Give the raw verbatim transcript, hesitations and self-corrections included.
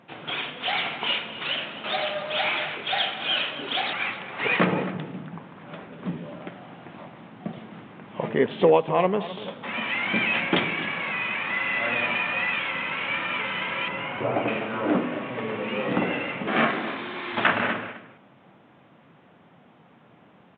Okay, it's still autonomous.